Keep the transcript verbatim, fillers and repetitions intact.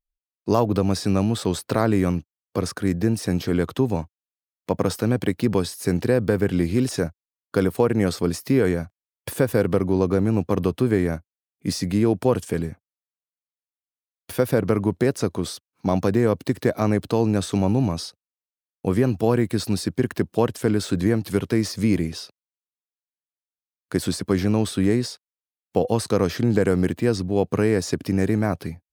Laukdamas į namus Australijon parskraidinsiančio lėktuvo, paprastame prekybos centre Beverly Hillse, Kalifornijos valstijoje, Pfefferbergų lagaminų parduotuvėje, įsigijau portfelį. Pfefferbergų pėdsakus man padėjo aptikti anaiptol nesumanumas, o vien poreikis nusipirkti portfelį su dviem tvirtais vyriais. Kai susipažinau su jais, po Oskaro Šindlerio mirties buvo praėję septyneri metai.